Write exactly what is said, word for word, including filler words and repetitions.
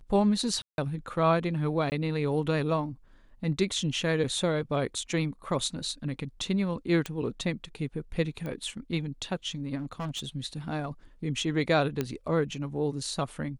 Poor Missus Hale had cried in her way nearly all day long, and Dixon showed her sorrow by extreme crossness and a continual irritable attempt to keep her petticoats from even touching the unconscious Mister Hale, whom she regarded as the origin of all this suffering.